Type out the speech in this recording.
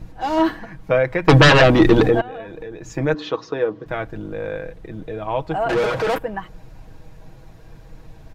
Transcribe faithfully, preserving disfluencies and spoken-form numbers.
فكاتب بقى يعني ال- ال- ال- السمات الشخصيه بتاعه ال- ال- العاطف و- دكتوراه في النحو.